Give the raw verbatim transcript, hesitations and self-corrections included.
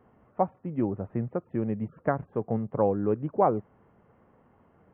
fastidiosa sensazione di scarso controllo e di qualche